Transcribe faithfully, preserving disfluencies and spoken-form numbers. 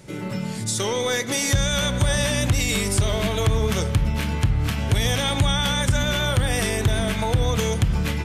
So wake me up when it's all over, when I'm wiser and I'm older.